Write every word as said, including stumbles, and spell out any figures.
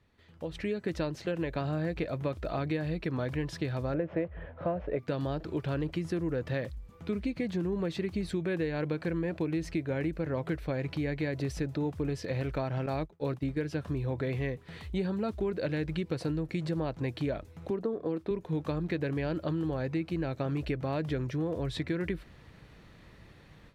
Austria के chancellor ने कहा है कि अब वक्त आ गया है कि माइग्रेंट्स के हवाले से खास इक़दामात उठाने की ज़रूरत है। तुर्की के जुनूब मशरिकी सूबे दियारबकर में पुलिस की गाड़ी पर रॉकेट फायर किया गया, जिससे दो पुलिस एहलकार हलाक और दीगर जख्मी हो गए हैं। ये हमला कुर्द अलहदगी पसंदों की जमात ने किया। कुर्दों और तुर्क हुकाम के दरमियान अमन मुआहदे की नाकामी के बाद जंगजुओं और सिक्योरिटी